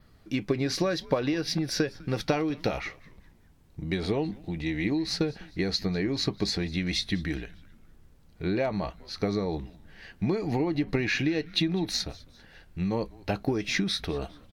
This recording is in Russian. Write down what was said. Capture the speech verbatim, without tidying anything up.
и понеслась по лестнице на второй этаж. Бизон удивился и остановился посреди вестибюля. «Ляма», — сказал он, — «мы вроде пришли оттянуться, но такое чувство,